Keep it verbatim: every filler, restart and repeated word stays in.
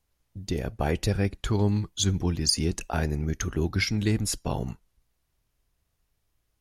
Der Beiterekturm symbolisiert einen mythologischen Lebensbaum.